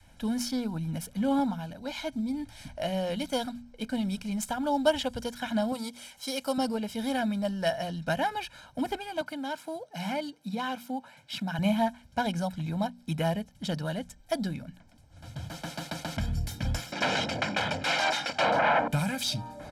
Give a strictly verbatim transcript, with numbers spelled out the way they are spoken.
تونسي واللي نسالوهم على واحد من آه لي تيرم ايكونوميك اللي نستعملوهم برشا بوتيتر احنا هوني في ايكوماغ ولا في غيرها من البرامج، وماذا بينا لو كنا نعرفوا هل يعرفوا ايش معناها باغ اكزومبل اليوم اداره جدوله الديون. تعرفشي